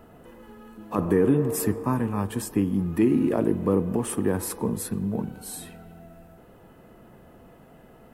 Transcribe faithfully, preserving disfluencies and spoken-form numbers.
aderând, se pare, la aceste idei ale bărbosului ascuns în munți.